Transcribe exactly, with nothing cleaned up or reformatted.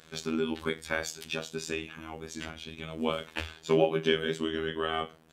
just a little quick test just to see how this is actually going to work. So what we'll do is we're going to grab